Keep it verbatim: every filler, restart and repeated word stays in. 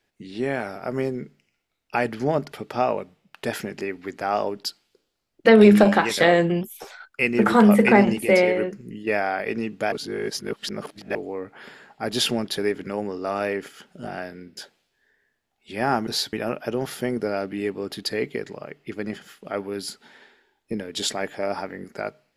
Yeah, I mean, I'd want the power definitely without The any, you know, repercussions, any the repu any negative, consequences. yeah, any bad or I just want to live a normal life and yeah, I'm just, I mean, I don't I don't think that I'll be able to take it. Like, even if I was, you know, just like her having that.